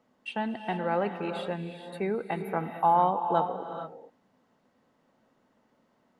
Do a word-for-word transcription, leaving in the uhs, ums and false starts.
and relegation to and from all levels.